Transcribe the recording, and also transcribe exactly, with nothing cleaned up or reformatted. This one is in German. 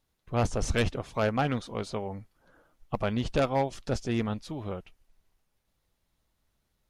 Du hast das Recht auf freie Meinungsäußerung, aber nicht darauf, dass dir jemand zuhört.